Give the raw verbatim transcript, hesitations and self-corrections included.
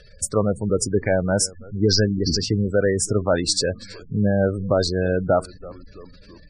stronę Fundacji D K M S, jeżeli jeszcze się nie zarejestrowaliście w bazie D A W.